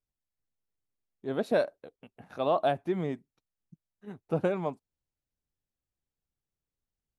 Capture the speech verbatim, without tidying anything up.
يا باشا خلاص اعتمد. طريق المنصورة.